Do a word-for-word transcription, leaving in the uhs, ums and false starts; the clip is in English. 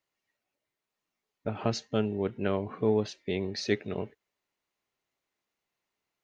The husband would know who was being signalled.